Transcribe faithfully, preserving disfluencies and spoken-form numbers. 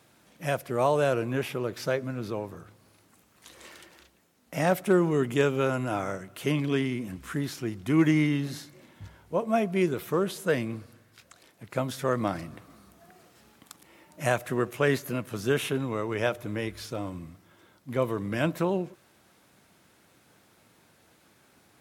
after all that initial excitement is over, after we're given our kingly and priestly duties, what might be the first thing that comes to our mind? After we're placed in a position where we have to make some governmental